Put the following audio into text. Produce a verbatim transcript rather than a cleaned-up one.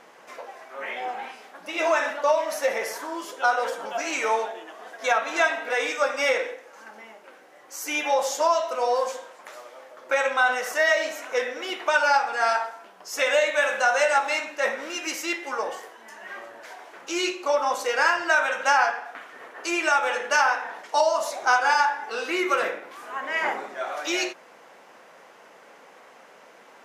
Dijo entonces Jesús a los judíos que habían creído en él: si vosotros permanecéis en mi palabra, seréis verdaderamente mis discípulos y conocerán la verdad, y la verdad os hará libre. Amén. Y